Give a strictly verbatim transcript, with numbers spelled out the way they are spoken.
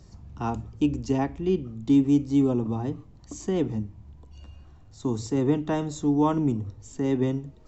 are exactly divisible by seven. So seven times one means seven,